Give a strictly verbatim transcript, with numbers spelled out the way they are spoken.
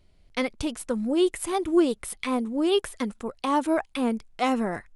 And it takes them weeks and weeks and weeks and forever and ever.